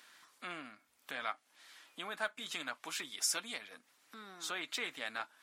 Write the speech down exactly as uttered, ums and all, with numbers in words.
嗯，对了，因为他毕竟呢不是以色列人，嗯，所以这一点呢